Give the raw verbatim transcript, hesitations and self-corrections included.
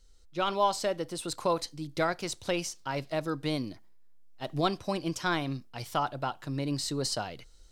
John Wall said that this was, quote, the darkest place I've ever been. At one point in time, I thought about committing suicide.